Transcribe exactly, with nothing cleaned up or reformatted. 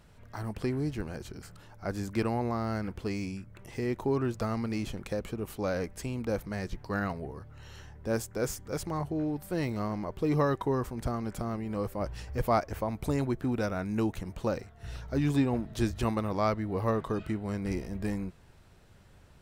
I don't play wager matches. I just get online and play Headquarters, Domination, Capture the Flag, Team Deathmatch, Ground War. That's that's that's my whole thing. Um, I play hardcore from time to time. You know, if I if I if I'm playing with people that I know can play, I usually don't just jump in a lobby with hardcore people and they and then